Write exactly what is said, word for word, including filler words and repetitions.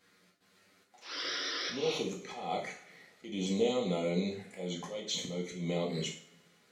North of the park, it is now known as Great Smoky Mountains